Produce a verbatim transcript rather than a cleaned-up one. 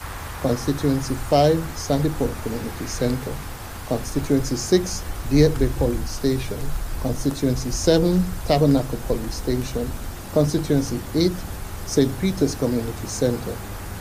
Constituency five, Sandyport Community Centre. Constituency six, Dieppe Bay Police Station. Constituency seven, Tabernacle Police Station. Constituency eight, Saint Peter's Community Centre.